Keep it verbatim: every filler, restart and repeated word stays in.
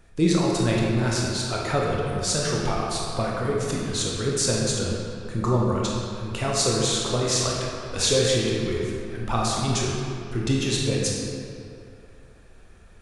These alternating masses are covered in the central parts by a great thickness of red sandstone, conglomerate, and calcareous clay slate associated with and passing into prodigious beds